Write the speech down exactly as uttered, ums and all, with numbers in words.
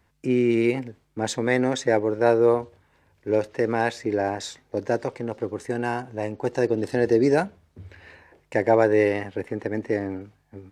y más o menos he abordado los temas y las, los datos que nos proporciona la encuesta de condiciones de vida que acaba de recientemente en, en